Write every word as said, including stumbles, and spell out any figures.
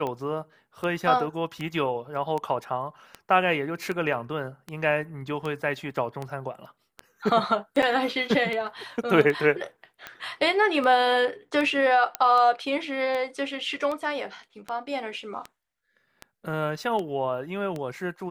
肘子，喝一下德国啤酒，嗯、然后烤肠，大概也就吃个两顿，应该你就会再去找中餐馆了。哦、原来是这样。嗯、对对。哎，那你们就是呃平时就是吃中餐也挺方便的，是吗？呃，像我，因为我是住